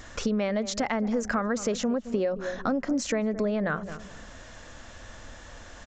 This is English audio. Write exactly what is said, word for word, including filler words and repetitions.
He managed to end his conversation with Theo unconstrainedly enough.